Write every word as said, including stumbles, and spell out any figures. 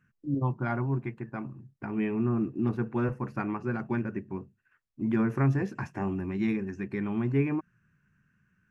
No, claro, porque es que tam- también uno no se puede forzar más de la cuenta, tipo, yo el francés hasta donde me llegue, desde que no me llegue